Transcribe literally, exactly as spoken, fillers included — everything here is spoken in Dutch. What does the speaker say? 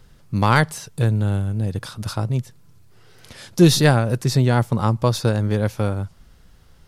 maart en uh, nee, dat, dat gaat niet. Dus ja, het is een jaar van aanpassen en weer even